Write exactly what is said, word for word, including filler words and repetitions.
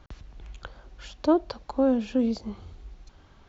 что такое жизнь